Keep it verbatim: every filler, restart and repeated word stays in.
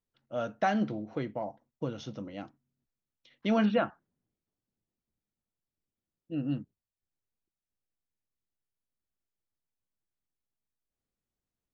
呃单独汇报或者是怎么样？因为是这样，嗯嗯